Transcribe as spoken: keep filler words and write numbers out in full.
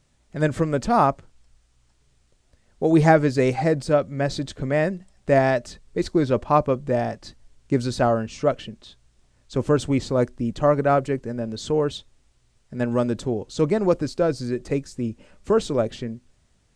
And then from the top, what we have is a heads-up message command that basically is a pop-up that gives us our instructions. So first we select the target object and then the source, and then run the tool. So again, what this does is it takes the first selection